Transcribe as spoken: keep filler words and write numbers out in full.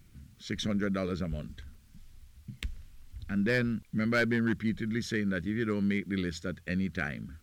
six hundred dollars a month. And then, remember I've been repeatedly saying that if you don't make the list at any time,